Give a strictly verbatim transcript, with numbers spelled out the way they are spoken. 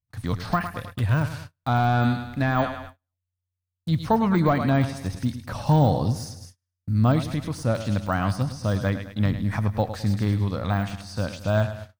of your traffic. You have. Um, now, you probably won't notice this because most people search in the browser. So they, you know, you have a box in Google that allows you to search there.